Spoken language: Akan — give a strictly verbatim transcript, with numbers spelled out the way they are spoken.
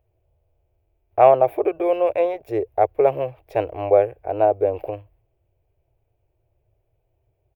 Awonafo dodow no enyi gye apla ho kyɛn mbar anaa banku.